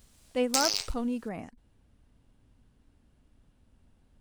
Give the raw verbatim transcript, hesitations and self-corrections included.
They loved Pony Grant.